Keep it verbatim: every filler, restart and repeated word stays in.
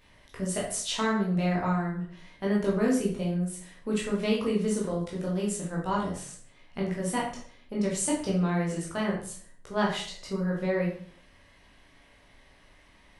Cosette's charming bare arm, and at the rosy things which were vaguely visible through the lace of her bodice, and Cosette, intercepting Marius' glance, blushed to her very